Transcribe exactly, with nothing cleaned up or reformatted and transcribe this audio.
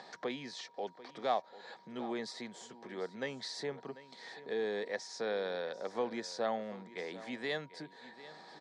países ou de Portugal no ensino superior. Nem sempre uh, essa avaliação é evidente.